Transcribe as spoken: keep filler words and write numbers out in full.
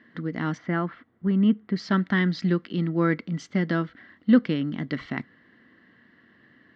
with ourselves, we need to sometimes look inward instead of looking at the fact.